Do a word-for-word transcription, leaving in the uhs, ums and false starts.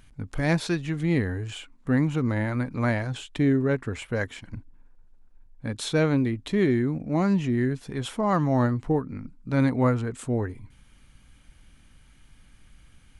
The passage of years brings a man at last to retrospection. At seventy-two, one's youth is far more important than it was at forty.